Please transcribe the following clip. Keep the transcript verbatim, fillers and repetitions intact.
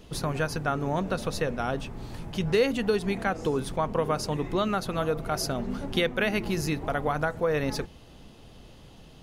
Já se dá no âmbito da sociedade, que desde dois mil e catorze, com a aprovação do Plano Nacional de Educação, que é pré-requisito para guardar coerência